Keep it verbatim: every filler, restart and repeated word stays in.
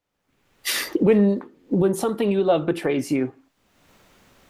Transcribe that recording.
When when something you love betrays you,